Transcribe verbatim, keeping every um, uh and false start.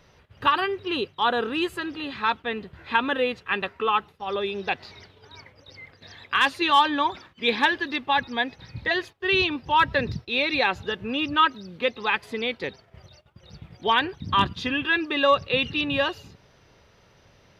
currently or a recently happened hemorrhage and a clot following that. As you all know, the health department tells three important areas that need not get vaccinated. One are children below eighteen years.